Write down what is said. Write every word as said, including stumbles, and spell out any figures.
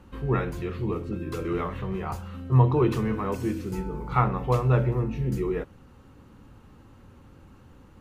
突然结束了自己的留洋生涯。那么各位球迷朋友对此你怎么看呢？欢迎在评论区留言。